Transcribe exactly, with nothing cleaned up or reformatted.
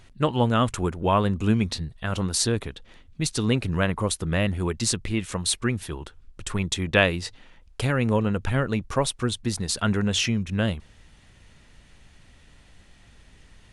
Not long afterward, while in Bloomington, out on the circuit, Mister Lincoln ran across the man who had disappeared from Springfield between two days, carrying on an apparently prosperous business under an assumed name.